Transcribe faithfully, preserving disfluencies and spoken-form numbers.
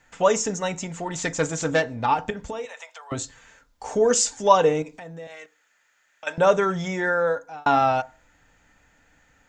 Twice since nineteen forty-six has this event not been played. I think there was course flooding, and then another year, uh,